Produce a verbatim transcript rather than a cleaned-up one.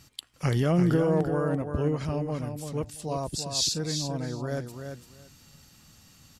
A young girl wearing a blue helmet and flip-flops is sitting on a red